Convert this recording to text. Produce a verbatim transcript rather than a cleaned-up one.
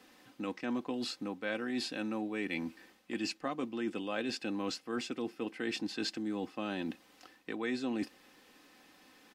No chemicals, no batteries, and no weighting. It is probably the lightest and most versatile filtration system you will find. It weighs only